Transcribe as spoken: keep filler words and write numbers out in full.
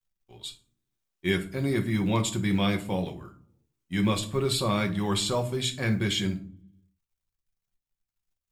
If any of you wants to be my follower, you must put aside your selfish ambition